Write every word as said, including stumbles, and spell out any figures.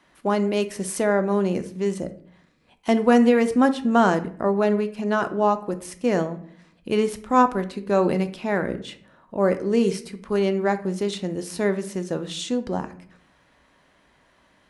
one makes a ceremonious visit. And when there is much mud, or when we cannot walk with skill, it is proper to go in a carriage, or at least to put in requisition the services of a shoeblack.